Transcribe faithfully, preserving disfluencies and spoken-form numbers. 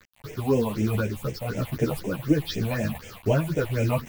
The world, you know, that is such Africa, that's quite rich in land. Why is it that we are not